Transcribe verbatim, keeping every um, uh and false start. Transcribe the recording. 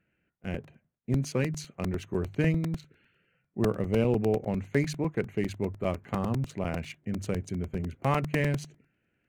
at insights underscore things. We're available on Facebook at facebook.com slash insights into things podcast.